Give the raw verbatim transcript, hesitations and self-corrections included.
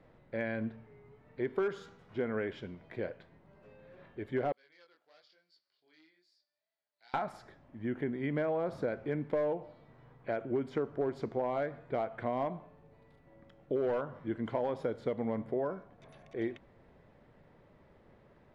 and a first generation kit. If you have any other questions, please ask. You can email us at info at wood surfboard supply dot com, or you can call us at seven one four, eight